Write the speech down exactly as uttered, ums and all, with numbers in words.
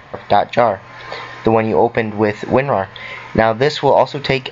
.jar, the one you opened with WinRAR. Now this will also take